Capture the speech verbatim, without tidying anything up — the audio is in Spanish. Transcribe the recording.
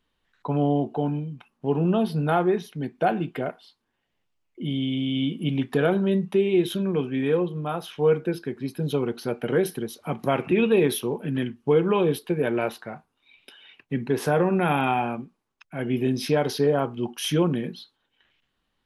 como con, por unas naves metálicas y, y literalmente es uno de los videos más fuertes que existen sobre extraterrestres. A partir de eso, en el pueblo este de Alaska, empezaron a, a evidenciarse abducciones